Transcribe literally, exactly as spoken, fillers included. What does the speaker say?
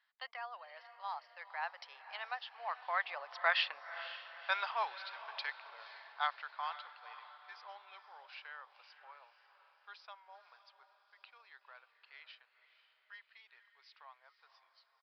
The Delawares lost their gravity in a much more cordial expression. And the host, in particular, after contemplating his own liberal share of the spoil, for some moments with peculiar gratification, repeated with strong emphasis,